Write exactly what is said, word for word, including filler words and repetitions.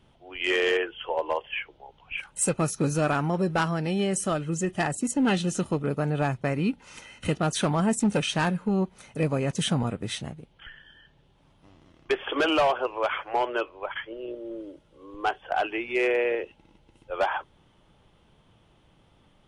روی سوالات شما باشم. سپاسگزارم. ما به بهانه سال روز تأسیس مجلس خبرگان رهبری خدمت شما هستیم تا شرح و روایت شما رو بشنویم. بسم الله الرحمن الرحیم. مسئله رهبری